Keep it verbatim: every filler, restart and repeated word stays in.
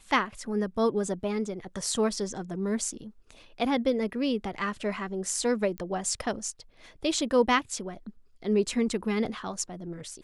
fact, when the boat was abandoned at the sources of the Mersey, it had been agreed that after having surveyed the west coast, they should go back to it and return to Granite House by the Mersey.